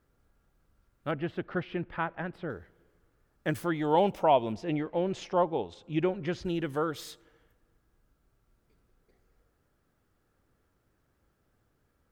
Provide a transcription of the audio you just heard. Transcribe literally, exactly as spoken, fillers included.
Not just a Christian pat answer. And for your own problems and your own struggles, you don't just need a verse.